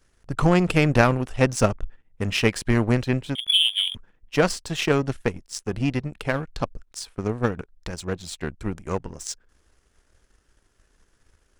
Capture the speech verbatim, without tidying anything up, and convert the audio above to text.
The coin came down with heads up, and Shakespeare went into just to show the fates that he didn't care a tuppence for the verdict as registered through the obelus.